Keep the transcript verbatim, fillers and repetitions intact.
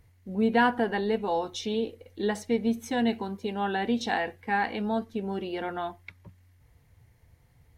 Guidata dalle voci, la spedizione continuò la ricerca e molti morirono.